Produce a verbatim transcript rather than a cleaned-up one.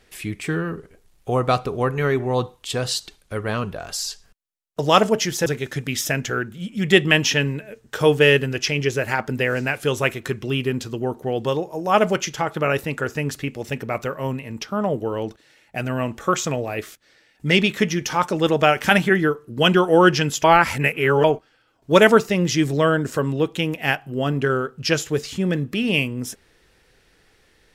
future or about the ordinary world just around us? A lot of what you said, like it could be centered. You did mention COVID and the changes that happened there, and that feels like it could bleed into the work world. But a lot of what you talked about, I think, are things people think about their own internal world and their own personal life. Maybe could you talk a little about, kind of hear your Wonder origin story, whatever things you've learned from looking at wonder just with human beings?